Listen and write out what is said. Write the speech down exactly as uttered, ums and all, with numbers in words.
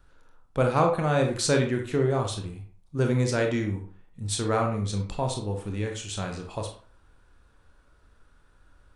But how can I have excited your curiosity, living as I do, in surroundings impossible for the exercise of hospitality?